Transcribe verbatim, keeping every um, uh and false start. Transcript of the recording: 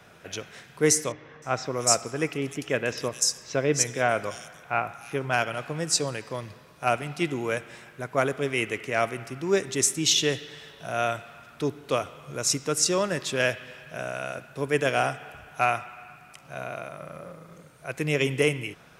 Questo ha sollevato delle critiche, adesso saremo in grado a firmare una convenzione con A ventidue, la quale prevede che A ventidue gestisce uh, tutta la situazione, cioè uh, provvederà a, uh, a tenere indenni